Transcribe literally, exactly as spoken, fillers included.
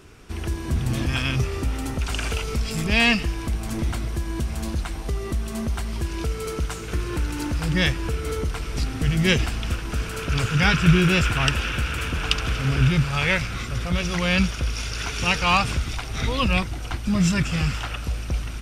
And see that? Okay, pretty good. And I forgot to do this part. I'm going to jib higher. So come into the wind, back off, pull it up as much as I can.